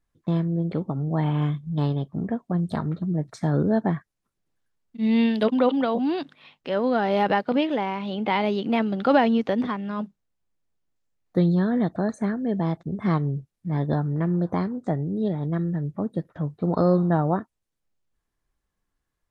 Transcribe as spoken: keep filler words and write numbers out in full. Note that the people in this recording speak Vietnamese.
Nam Dân Chủ Cộng Hòa, ngày này cũng rất quan trọng trong lịch sử á bà. Ừ, đúng đúng đúng. Kiểu rồi à, bà có biết là hiện tại là Việt Nam mình có bao nhiêu tỉnh thành không? Tôi nhớ là có sáu mươi ba tỉnh thành, là gồm năm mươi tám tỉnh với lại năm thành phố trực thuộc trung ương đồ á.